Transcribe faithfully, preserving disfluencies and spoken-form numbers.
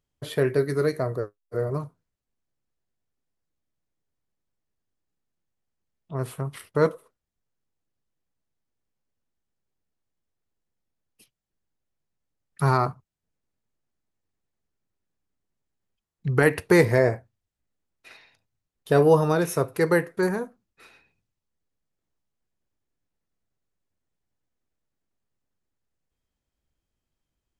Shelter की तरह ही काम करेगा ना। अच्छा, फिर? हाँ। बेड पे है? क्या वो हमारे सबके बेड पे है?